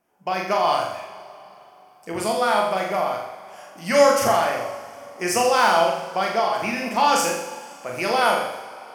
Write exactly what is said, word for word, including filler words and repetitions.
by God. It was allowed by God. Your trial is allowed by God. He didn't cause it, but he allowed it.